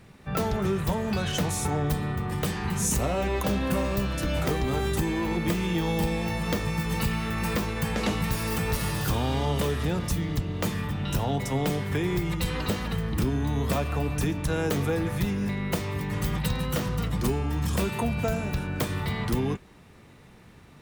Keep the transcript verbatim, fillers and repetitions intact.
Dans le vent ma chanson s'accomplote comme un tourbillon. Quand reviens-tu dans ton pays nous raconter ta nouvelle vie? D'autres compères, d'autres